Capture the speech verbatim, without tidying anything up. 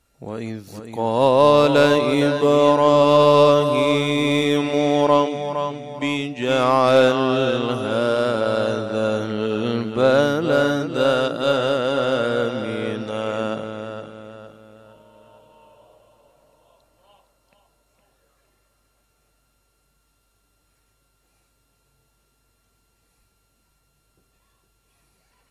وإذ قال إبراهيم رب اجعل هذا البلد آمنا